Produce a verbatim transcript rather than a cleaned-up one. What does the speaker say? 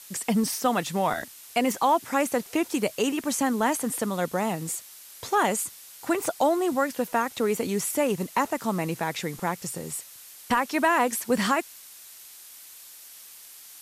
and so much more. And is all priced at fifty to eighty percent less than similar brands. Plus, Quince only works with factories that use safe and ethical manufacturing practices. Pack your bags with high